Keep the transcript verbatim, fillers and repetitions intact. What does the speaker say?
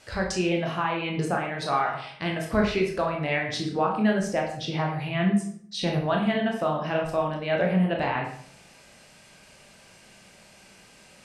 Cartier and the high-end designers are. And of course she's going there and she's walking down the steps and she had her hands, she had one hand in a phone, had a phone and the other hand in a bag.